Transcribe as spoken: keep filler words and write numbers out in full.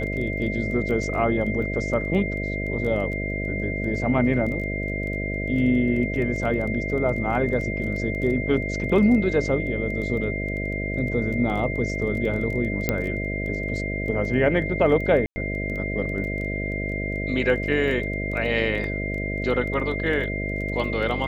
que, que ellos dos ya habían vuelto a estar juntos, o sea, de, de esa manera, ¿no? Y que les habían visto las nalgas y que no sé qué, pero es que todo el mundo ya sabía a las dos horas. Entonces nada, pues todo el viaje lo jodimos a él. Eso, pues, pues así anécdota loca, eh, me acuerdo. Mira que eh, yo recuerdo que cuando era más